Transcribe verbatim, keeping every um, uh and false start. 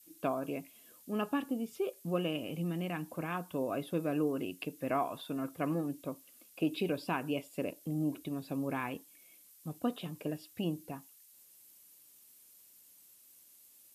vittorie. Una parte di sé vuole rimanere ancorato ai suoi valori, che però sono al tramonto. Keiichiro sa di essere un ultimo samurai, ma poi c'è anche la spinta.